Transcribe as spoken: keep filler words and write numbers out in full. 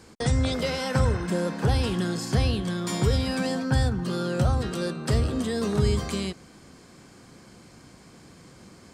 Then you get older, plainer, saner, will you remember all the danger we came?